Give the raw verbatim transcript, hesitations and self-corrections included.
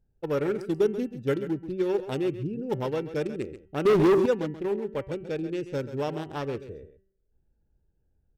વરણ સુગંધિત જડીબુટ્ટીઓ અને ઘીનું હવન કરીને અને યોગ્ય મંત્રોનું પઠન કરીને સર્જવામાં આવે છે.